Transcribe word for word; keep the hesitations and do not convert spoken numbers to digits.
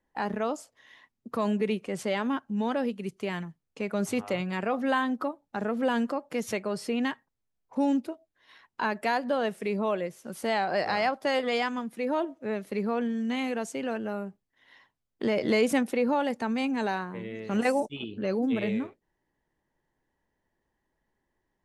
arroz con gris que se llama moros y cristianos, que consiste Ajá. en arroz blanco, arroz blanco que se cocina junto a caldo de frijoles. O sea, eh, allá Ya. ustedes le llaman frijol, eh, frijol negro, así, lo, lo- le, le dicen frijoles también a la... Eh, Son legu- sí. legumbres, ¿no? eh,